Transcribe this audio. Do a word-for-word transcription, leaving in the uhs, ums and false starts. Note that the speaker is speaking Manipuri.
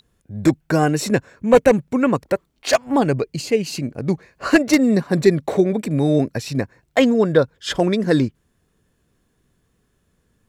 ꯗꯨꯀꯥꯟ ꯑꯁꯤꯅ ꯃꯇꯝ ꯄꯨꯝꯅꯃꯛꯇ ꯆꯞ ꯃꯥꯟꯅꯕ ꯏꯁꯩꯁꯤꯡ ꯑꯗꯨ ꯍꯟꯖꯤꯟ ꯍꯟꯖꯤꯟ ꯈꯣꯡꯕꯒꯤ ꯃꯋꯣꯡ ꯑꯁꯤꯅ ꯑꯩꯉꯣꯟꯗ ꯁꯥꯎꯅꯤꯡꯍꯜꯂꯤ꯫